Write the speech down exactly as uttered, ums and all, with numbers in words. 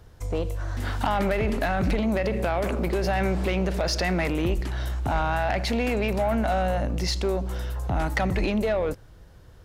I'm very uh, feeling very proud because I'm playing the first time my league. Uh, actually, we want uh, this to uh, come to India also.